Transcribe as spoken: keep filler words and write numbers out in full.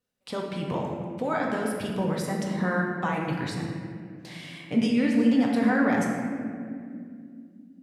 killed people. Four of those people were sent to her by Nickerson. In the years leading up to her arrest,